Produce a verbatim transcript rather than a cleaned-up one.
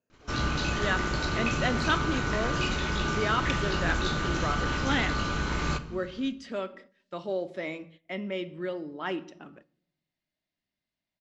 Yeah, and, and some people, the opposite of that would be Robert Plant, where he took the whole thing and made real light of it.